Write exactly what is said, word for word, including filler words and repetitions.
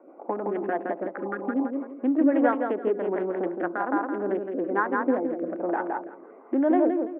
கூடும் என்ற அச்சத்திற்கு மத்தியில் இன்று வெளியாகிய தேர்தல் முடிவுகளின் பிரகாரம் இந்தோனேசிய ஜனாதிபதி அறிவிக்கப்பட்டுள்ளார். இந்நிலையில்